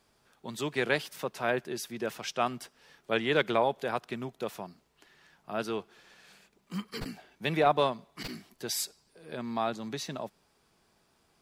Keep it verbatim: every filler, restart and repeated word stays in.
und so gerecht verteilt ist wie der Verstand, weil jeder glaubt, er hat genug davon. Also, wenn wir aber das mal so ein bisschen auf